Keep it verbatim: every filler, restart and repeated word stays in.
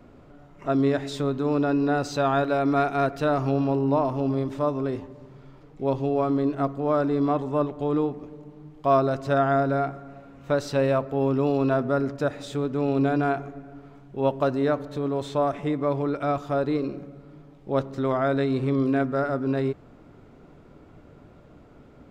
أم يحسدون الناس على ما آتاهم الله من فضله وهو من أقوال مرضى القلوب. قال تعالى: فسيقولون بل تحسدوننا، وقد يقتل صاحبه الآخرين. واتل عليهم نبأ ابني